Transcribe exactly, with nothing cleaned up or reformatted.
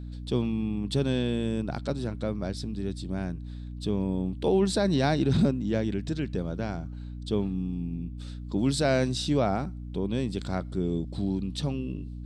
좀 저는 아까도 잠깐 말씀드렸지만 좀 또 울산이야 이런 이야기를 들을 때마다 좀 그 울산시와 또는 이제 각 그 군청